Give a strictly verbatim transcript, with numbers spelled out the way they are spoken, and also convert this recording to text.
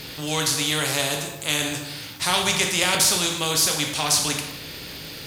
towards the year ahead and how we get the absolute most that we possibly can.